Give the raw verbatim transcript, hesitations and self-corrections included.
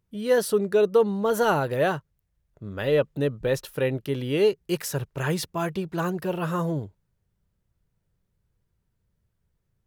यह सुनकर तो मज़ा आ गया! मैं अपने बेस्ट फ़्रेंड के लिए एक सरप्राइज़ पार्टी प्लान कर रहा हूँ।